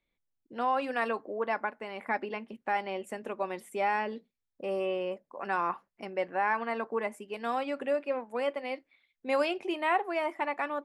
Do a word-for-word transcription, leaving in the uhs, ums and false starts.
No, y una locura, aparte en el Happyland que está en el centro comercial. eh, co- no, en verdad una locura. Así que no, yo creo que voy a tener, me voy a inclinar, voy a dejar acá